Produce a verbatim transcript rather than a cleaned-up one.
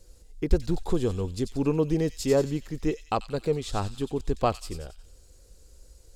এটা দুঃখজনক যে পুরনো দিনের চেয়ার বিক্রিতে আপনাকে আমি সাহায্য করতে পারছি না।